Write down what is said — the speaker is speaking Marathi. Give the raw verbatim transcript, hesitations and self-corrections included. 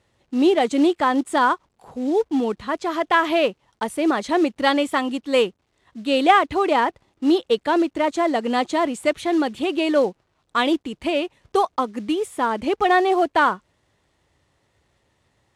मी रजनीकांतचा खूप मोठा चाहता आहे असे माझ्या मित्राने सांगितले. गेल्या आठवड्यात मी एका मित्राच्या लग्नाच्या रिसेप्शनमध्ये गेलो आणि तिथे तो अगदी साधेपणाने होता.